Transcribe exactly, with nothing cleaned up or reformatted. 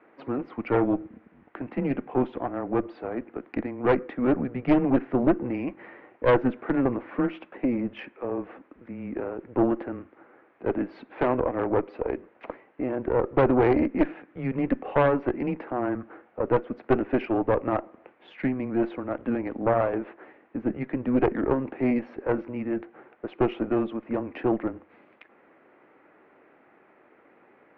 announcements, which I will continue to post on our website, but getting right to it, we begin with the litany as is printed on the first page of the uh, bulletin that is found on our website. And uh, by the way, if you need to pause at any time, uh, that's what's beneficial about not streaming this or not doing it live, is that you can do it at your own pace as needed, especially those with young children.